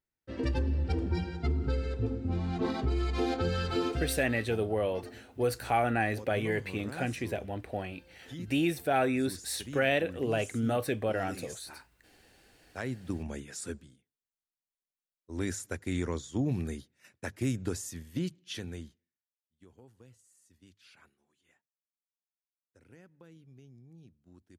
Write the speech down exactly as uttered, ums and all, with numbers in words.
Percentage of the world was colonized by European countries at one point. These values spread like melted butter on toast. Та й думає собі. Лис такий розумний, такий досвідчений, його весь світ шанує. Треба й мені бути